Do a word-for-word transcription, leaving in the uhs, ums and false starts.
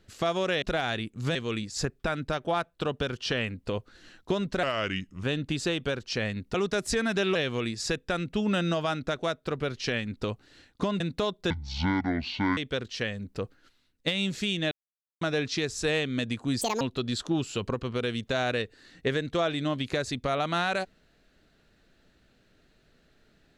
Favorevoli, contrari, settantaquattro per cento, contrari ventisei per cento, valutazione dell'evoli settantuno virgola novantaquattro per cento, con ventotto virgola zero sei per cento. E infine la del C S M, di cui si è molto discusso proprio per evitare eventuali nuovi casi Palamara.